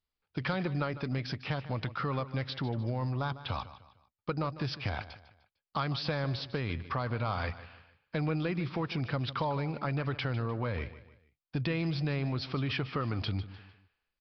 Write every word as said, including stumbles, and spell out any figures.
The kind of night that makes a cat want to curl up next to a warm laptop. But not this cat. I'm Sam Spade, Private Eye, and when Lady Fortune comes calling, I never turn her away. The dame's name was Felicia Firminton,